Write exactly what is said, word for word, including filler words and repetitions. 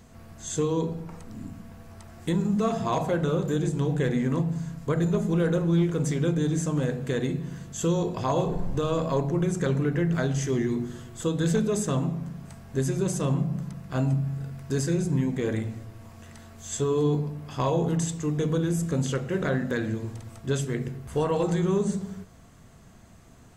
So in the half adder there is no carry, you know, but in the full adder we will consider there is some carry. So how the output is calculated, I'll show you. So this is the sum, this is the sum, and this is new carry. So how its truth table is constructed, I'll tell you. Just wait. For all zeros,